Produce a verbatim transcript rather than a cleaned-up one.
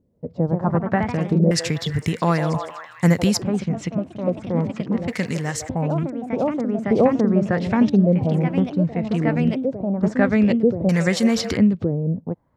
Victor recovered better being mistreated with the oil, and that these patients experienced significantly less pain. The author researched phantom limb pain in fifteen fifty-one, discovering that this pain originated in the brain,